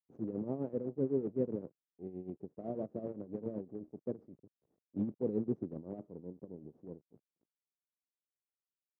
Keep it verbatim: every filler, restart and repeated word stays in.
Se llamaba, era un juego de guerra eh, que estaba basado en la guerra del Golfo Pérsico y por ende se llamaba Tormenta en el Desierto.